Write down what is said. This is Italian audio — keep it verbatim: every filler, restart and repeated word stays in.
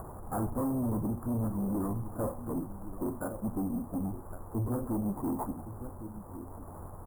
Al termine del primo giro, Vettel e partite ultime e già tredicesimi.